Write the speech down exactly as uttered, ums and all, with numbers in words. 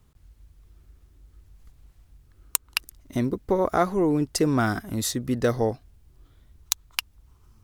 Mbepɔ ahorow ntam a nsu bi da hɔ.